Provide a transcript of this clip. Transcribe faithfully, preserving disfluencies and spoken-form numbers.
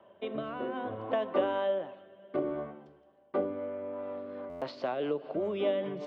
Magtagal kasalukuyan